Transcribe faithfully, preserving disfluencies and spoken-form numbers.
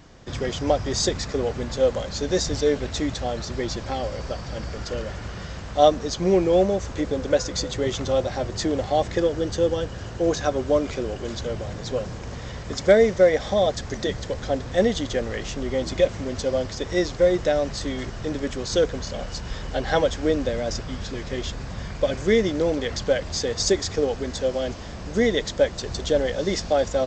situation might be a six kilowatt wind turbine, so this is over two times the rated power of that kind of wind turbine. Um, it's more normal for people in domestic situations to either have a two and a half kilowatt wind turbine or to have a one kilowatt wind turbine as well. It's very, very hard to predict what kind of energy generation you're going to get from wind turbine because it is very down to individual circumstance and how much wind there is at each location. But I'd really normally expect, say, a six kilowatt wind turbine, really expect it to generate at least five thousand